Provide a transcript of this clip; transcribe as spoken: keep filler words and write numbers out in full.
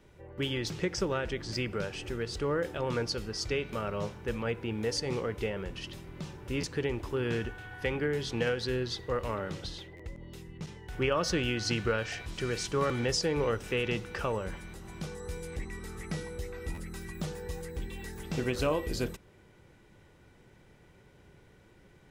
We used Pixologic's ZBrush to restore elements of the state model that might be missing or damaged. These could include fingers, noses, or arms. We also use ZBrush to restore missing or faded color. The result is a